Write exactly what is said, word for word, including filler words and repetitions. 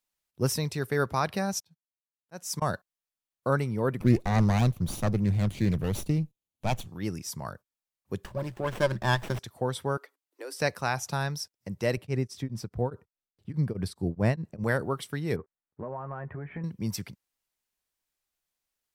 Listening to your favorite podcast? That's smart. Earning your degree online from Southern New Hampshire University? That's really smart. With twenty-four seven access to coursework, no set class times, and dedicated student support, you can go to school when and where it works for you. Low online tuition means you can